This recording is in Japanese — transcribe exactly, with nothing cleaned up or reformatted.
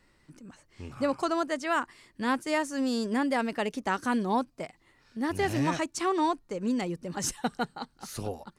ってます、うん、でも子どもたちは夏休みなんでアメカレ来たらあかんのって夏休みも入っちゃうの、ね、ってみんな言ってましたそう